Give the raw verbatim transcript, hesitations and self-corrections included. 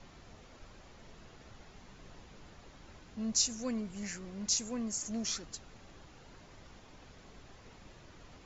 Ничего не вижу, ничего не слушать.